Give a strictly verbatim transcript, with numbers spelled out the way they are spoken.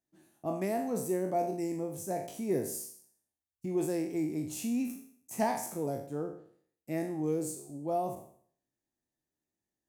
A man was there by the name of Zacchaeus. He was a, a, a chief tax collector and was wealth